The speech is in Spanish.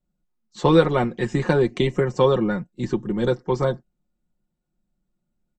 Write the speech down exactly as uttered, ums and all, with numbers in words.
Sutherland es hija de Kiefer Sutherland y su primera esposa,